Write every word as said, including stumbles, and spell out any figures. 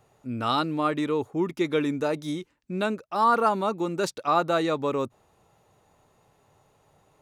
ನಾನ್ ಮಾಡಿರೋ ಹೂಡ್ಕೆಗಳಿಂದಾಗಿ ನಂಗ್ ಆರಾಮಾಗ್ ಒಂದಷ್ಟ್ ಆದಾಯ ಬರೋ